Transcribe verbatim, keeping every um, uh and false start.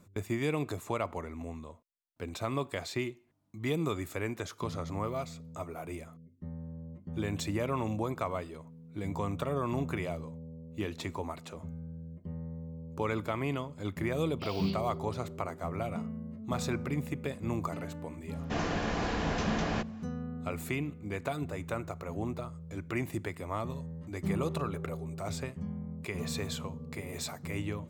decidieron que fuera por el mundo, pensando que así, viendo diferentes cosas nuevas, hablaría. Le ensillaron un buen caballo, le encontraron un criado, y el chico marchó. Por el camino, el criado le preguntaba cosas para que hablara, mas el príncipe nunca respondía. Al fin, de tanta y tanta pregunta, el príncipe quemado, de que el otro le preguntase ¿qué es eso? ¿Qué es aquello?